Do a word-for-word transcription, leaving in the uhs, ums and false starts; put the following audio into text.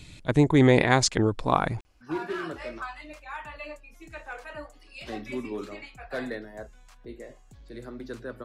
I think we may ask in reply.